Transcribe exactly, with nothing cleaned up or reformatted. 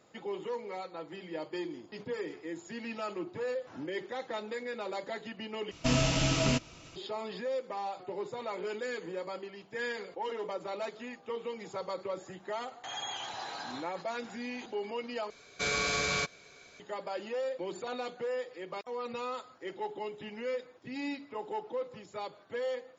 Kozonga na vili ya Beni. Ite esili na note me kaka ndenge na lakaki binoli. Changer ba tokosa la relève ya ba militaire oyo bazalaki tozongisa bato asika na banzi bomoni ya kabaye mosala pe e bawana eko continuer ti tokokotisa pe